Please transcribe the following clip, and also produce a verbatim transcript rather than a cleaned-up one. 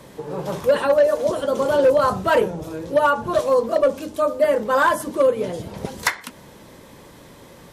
waxa weeye quruxda badan leh waa bari waa burco gobolkii tog dheer balaasu ka hor yaala